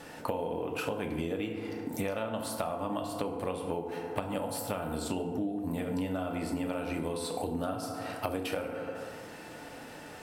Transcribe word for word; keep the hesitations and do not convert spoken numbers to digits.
Ako človek viery, ja ráno vstávam a s tou prosbou: Pane, odstráň zlobu, nenávisť, nevraživosť od nás, a večer